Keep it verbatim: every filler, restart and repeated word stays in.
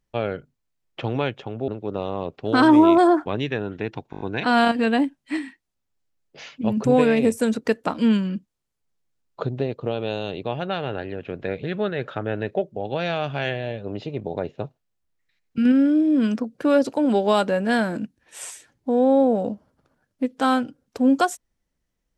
헐, 정말 정보 오는구나. 도움이 많이 되는데, 덕분에? 아, 그래? 어, 음, 도움이 근데, 됐으면 좋겠다. 음. 근데 그러면 이거 하나만 알려줘. 내가 일본에 가면은 꼭 먹어야 할 음식이 뭐가 있어? 음, 도쿄에서 꼭 먹어야 되는, 오, 일단, 돈까스